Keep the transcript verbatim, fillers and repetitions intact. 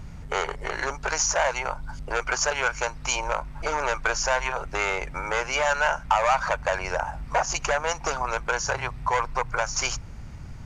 Eh, el empresario, el empresario argentino es un empresario de mediana a baja calidad. Básicamente es un empresario cortoplacista.